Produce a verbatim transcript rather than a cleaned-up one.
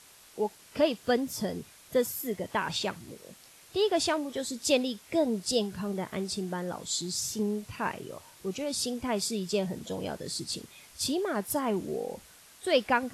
我可以分成这四个大项目。第一个项目就是建立更健康的安亲班老师心态哦，我觉得心态是一件很重要的事情。起码在我最刚